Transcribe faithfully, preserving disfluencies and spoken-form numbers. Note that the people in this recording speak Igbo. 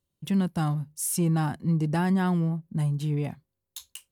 Jonathan si na ndịda anyanwụ Naịjirịa.